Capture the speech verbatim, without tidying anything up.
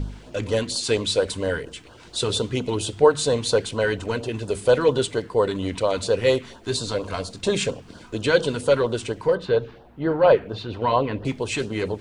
against same-sex marriage. So some people who support same-sex marriage went into the federal district court in Utah and said, hey, this is unconstitutional. The judge in the federal district court said, you're right, this is wrong, and people should be able